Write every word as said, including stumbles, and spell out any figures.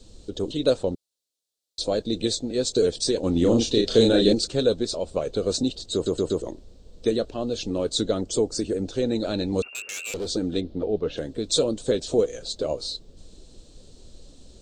Torhüter vom Zweitligisten erster F C Union steht Trainer Jens Keller bis auf Weiteres nicht zur Verfügung. Der japanische Neuzugang zog sich im Training einen Muskelriss im linken Oberschenkel zu und fällt vorerst aus.